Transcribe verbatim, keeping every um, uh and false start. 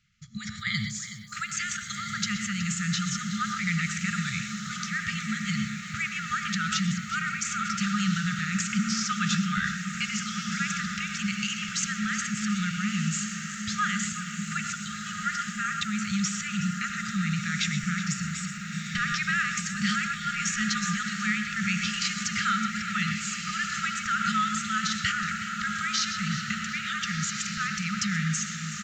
With Quince. Quince has all the jet-setting essentials you'll want for your next getaway. Like European linen, premium luggage options, buttery soft Italian leather bags, and so much more. And is all priced at fifty to eighty percent less than similar brands. Plus, Quince only works with factories that use safe, ethical manufacturing practices. Pack your bags with high-quality essentials you'll be wearing for vacations to come with Quince. Go to quince dot com slash pack for free shipping and three hundred sixty-five day returns.